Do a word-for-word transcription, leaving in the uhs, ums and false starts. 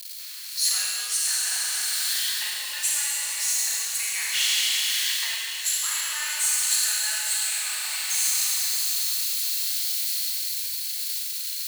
So I will stand up. I will raise my voice. I will take action. I will use my rights to stand up for your rights.